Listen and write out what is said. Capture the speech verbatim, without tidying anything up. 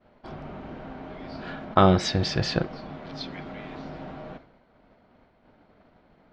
Ah, sì, sì, sì.